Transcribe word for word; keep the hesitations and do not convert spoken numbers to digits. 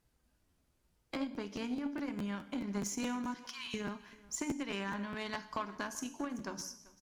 El pequeño premio "El deseo más querido" se entrega a novelas cortas y cuentos.